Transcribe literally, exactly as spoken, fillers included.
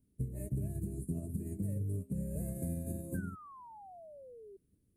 Eterno sofrimento meu.